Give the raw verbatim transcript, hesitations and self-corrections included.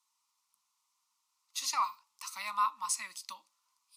著者は高山正幸と